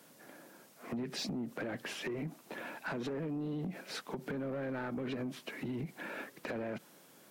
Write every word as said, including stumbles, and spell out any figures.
vnitřní praxi a zelní skupinové náboženství, které